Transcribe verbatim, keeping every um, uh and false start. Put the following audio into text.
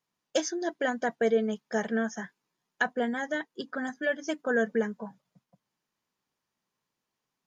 Es una planta perenne carnosa, aplanada y con las flores de color blanco.